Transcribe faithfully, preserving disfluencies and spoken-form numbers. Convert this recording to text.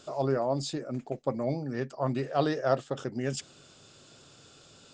Alliansie in Kopanong het aan die L E R vir gemeenskap